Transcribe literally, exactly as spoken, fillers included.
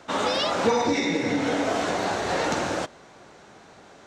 ยกที่